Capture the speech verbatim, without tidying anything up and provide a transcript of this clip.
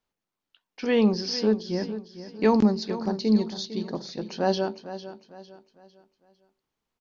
During the third year, Yeomans will continue to speak of your treasure.